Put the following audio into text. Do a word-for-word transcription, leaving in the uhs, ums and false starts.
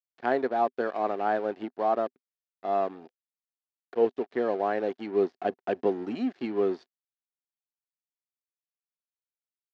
kind of out there on an island. He brought up um, Coastal Carolina. He was, I, I believe he was